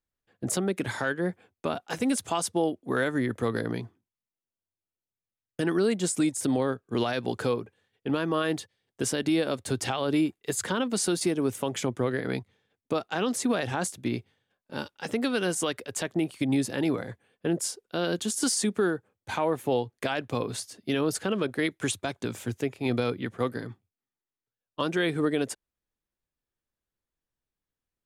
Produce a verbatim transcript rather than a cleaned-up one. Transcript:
And some make it harder, but I think it's possible wherever you're programming. And it really just leads to more reliable code. In my mind, this idea of totality is kind of associated with functional programming, but I don't see why it has to be. Uh, I think of it as like a technique you can use anywhere. And it's uh, just a super powerful guidepost. You know, it's kind of a great perspective for thinking about your program. Andre, who we're going to